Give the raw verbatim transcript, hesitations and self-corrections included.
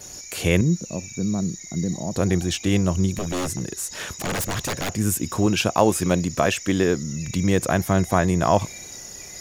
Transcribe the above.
kennt, auch wenn man an dem Ort, an dem sie stehen, noch nie gewesen ist. Aber das macht ja gerade dieses Ikonische aus. Ich meine, die Beispiele, die mir jetzt einfallen, fallen Ihnen auch